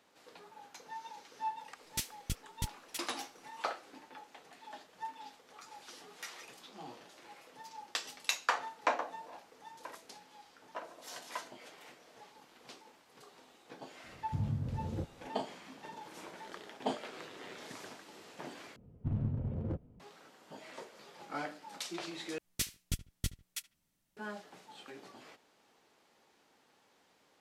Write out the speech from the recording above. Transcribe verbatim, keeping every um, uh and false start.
Alright, easy's good. Bye. Sweet.